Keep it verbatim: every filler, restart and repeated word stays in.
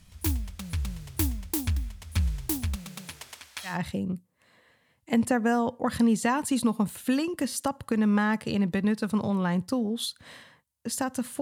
En terwijl organisaties nog een flinke stap kunnen maken in het benutten van online tools, staat de